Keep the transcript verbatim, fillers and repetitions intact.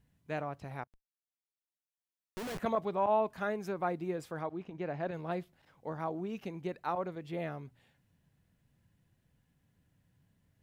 that ought to happen. We might come up with all kinds of ideas for how we can get ahead in life or how we can get out of a jam.